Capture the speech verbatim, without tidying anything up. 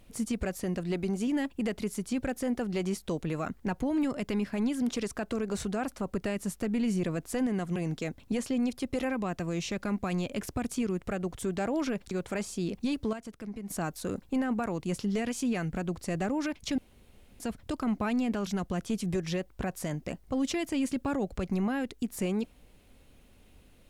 тридцать процентов для бензина и до тридцати процентов для дизтоплива. Напомню, это механизм, через который государство пытается стабилизировать цены на рынке. Если нефтеперерабатывающая компания экспортирует продукцию дороже, идет в России, ей платят компенсацию. И наоборот, если для россиян продукция дороже, чем то компания должна платить в бюджет проценты. Получается, если порог поднимают и ценник